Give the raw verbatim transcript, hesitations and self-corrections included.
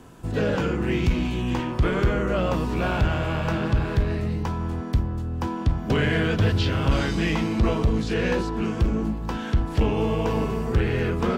The river of light, where the charming roses bloom forever